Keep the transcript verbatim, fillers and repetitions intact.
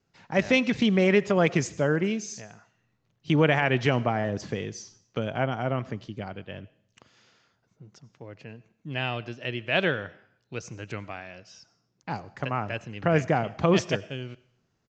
I yeah. think if he made it to like his thirties, yeah. he would have had a Joan Baez phase. But I don't, I don't think he got it in. It's unfortunate. Now, does Eddie Vedder listen to Joan Baez? Oh, come that, on. That's an even Probably got a poster.